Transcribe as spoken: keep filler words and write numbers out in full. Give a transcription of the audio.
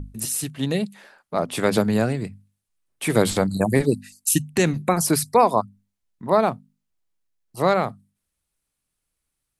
discipliné, bah, tu vas jamais y arriver. Tu vas jamais y arriver. Si t'aimes pas ce sport, voilà, voilà.